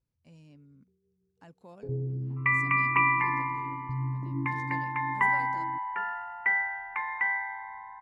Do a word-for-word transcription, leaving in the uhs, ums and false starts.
אלכוהול, סמים והתאבדויות. מדהים. מחקרים. אז לא יותר...